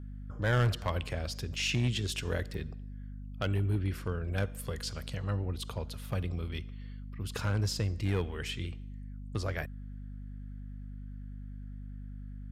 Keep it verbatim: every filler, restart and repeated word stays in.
Maron's podcast, and she just directed a new movie for Netflix, and I can't remember what it's called. It's a fighting movie, but it was kind of the same deal where she was like, I